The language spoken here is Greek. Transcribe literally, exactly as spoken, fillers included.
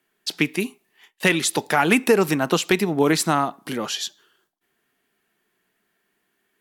σπίτι, θέλεις το καλύτερο δυνατό σπίτι που μπορείς να πληρώσεις.